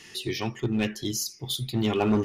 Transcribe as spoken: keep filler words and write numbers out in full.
Monsieur Jean-Claude Mathis, pour soutenir l'amendement